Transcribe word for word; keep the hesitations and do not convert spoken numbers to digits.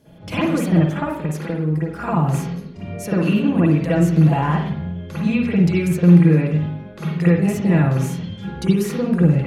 ten percent of profits go to a good cause. So even when you've done some bad, you can do some good. Goodness knows. Do some good.